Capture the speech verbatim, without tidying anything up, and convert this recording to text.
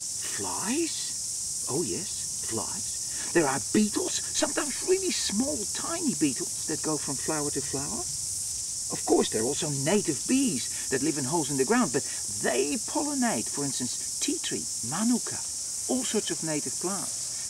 Flies? Oh yes, flies. There are beetles, sometimes really small, tiny beetles that go from flower to flower. Of course, there are also native bees that live in holes in the ground, but they pollinate, for instance, tea tree, manuka, all sorts of native plants.